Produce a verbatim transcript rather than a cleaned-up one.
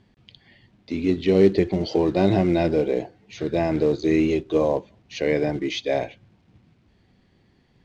دیگه جای تکون خوردن هم نداره، شده اندازه یک گاو، شاید هم بیشتر.